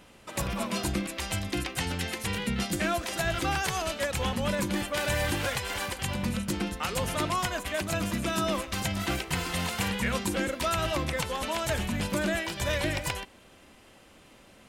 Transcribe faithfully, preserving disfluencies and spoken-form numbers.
He observado que tu amor es diferente a los amores que he transitado. He observado que tu amor es diferente